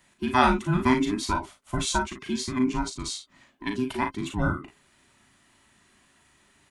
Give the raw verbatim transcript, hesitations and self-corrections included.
He vowed to avenge himself for such a piece of injustice, and he kept his word.